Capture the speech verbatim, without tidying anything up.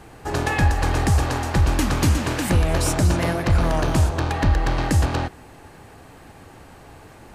There's a miracle.